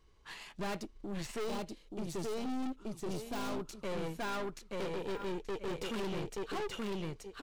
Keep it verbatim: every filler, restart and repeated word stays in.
that we say that it's a school, it's a without a without a, a, a, a, a toilet. How toilet?